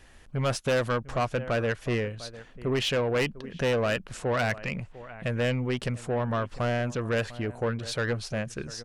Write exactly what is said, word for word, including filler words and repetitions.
We must therefore profit by their fears, but we shall await daylight before acting, and then we can form our plans of rescue according to circumstances.